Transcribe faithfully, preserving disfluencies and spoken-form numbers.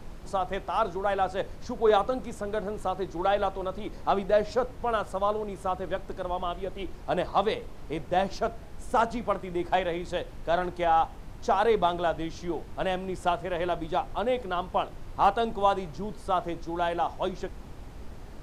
સાથે તાર જોડાયેલા છે, શું કોઈ આતંકી સંગઠન સાથે જોડાયેલા તો નથી? આવી દહેશત પણ આ સવાલોની સાથે વ્યક્ત કરવામાં આવી હતી અને હવે એ દહેશત સાચી પડતી દેખાઈ રહી છે, કારણ કે આ ચારે બાંગ્લાદેશીઓ અને એમની સાથે રહેલા બીજા અનેક નામ પણ આતંકવાદી જૂથ સાથે જોડાયેલા હોઈ શકે